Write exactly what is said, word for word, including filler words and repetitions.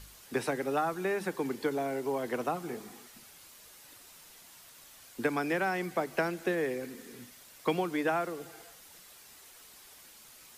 Desagradable se convirtió en algo agradable. De manera impactante, ¿cómo olvidar